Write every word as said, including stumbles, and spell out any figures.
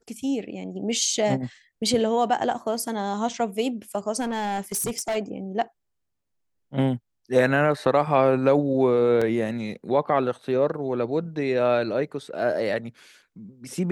كتير يعني، مش مم. مش اللي هو بقى لا خلاص انا هشرب فيب فخلاص انا في السيف سايد يعني، لا. مم. يعني انا الصراحه لو يعني وقع الاختيار ولابد يا الايكوس، آه، يعني سيب